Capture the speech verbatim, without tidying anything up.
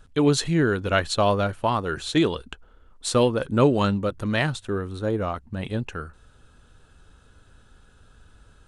It was here that I saw thy father seal it, so that no one but the master of Zadok may enter.